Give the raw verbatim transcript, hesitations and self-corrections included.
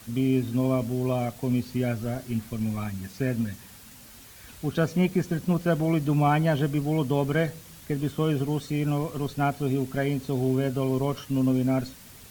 by znova була комісія за інформування. Седме. Учасники стретнуться були думання, že by bolo dobre, keď by Союз Русинов, Руснацов і Українців уведol ročnú novinárskú